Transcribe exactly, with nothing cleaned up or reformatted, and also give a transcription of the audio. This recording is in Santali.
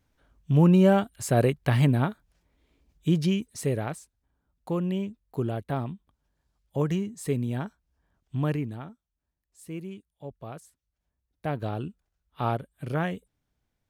ᱢᱩᱱᱭᱟᱹ ᱥᱟᱨᱮᱡ ᱛᱟᱦᱮᱸᱱᱟ ᱤᱡᱤᱥᱮᱨᱟᱥ, ᱠᱚᱨᱱᱤᱠᱩᱞᱟᱴᱟᱢ, ᱚᱰᱤᱥᱮᱱᱤᱭᱟ ᱢᱟᱨᱤᱱᱟ, ᱥᱮᱨᱤᱳᱯᱟᱥ, ᱴᱟᱜᱟᱞ ᱟᱨ ᱨᱟᱭ